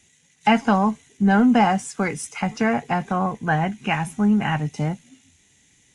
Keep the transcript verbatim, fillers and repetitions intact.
Ethyl, known best for its tetraethyl lead gasoline additive.